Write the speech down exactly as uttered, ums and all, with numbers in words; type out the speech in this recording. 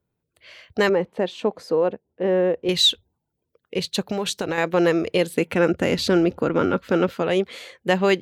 Nem egyszer, sokszor, ö, és, és csak mostanában nem érzékelem teljesen, mikor vannak fenn a falaim, de hogy